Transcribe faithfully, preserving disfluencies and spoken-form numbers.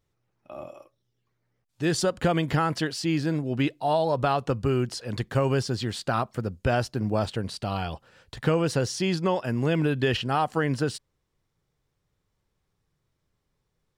Uh, this upcoming concert season will be all about the boots, and Tecovas is your stop for the best in Western style. Tecovas has seasonal and limited edition offerings this